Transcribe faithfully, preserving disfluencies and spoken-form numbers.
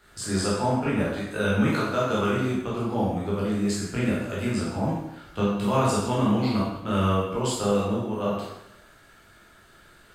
Если закон принят. Мы когда говорили по-другому, мы говорили, если принят один закон, то два закона нужно э, просто ну, от